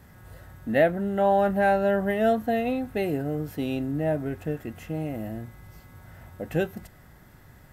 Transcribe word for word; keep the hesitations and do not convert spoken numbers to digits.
Never knowing how the real thing feels, he never took a chance, or took the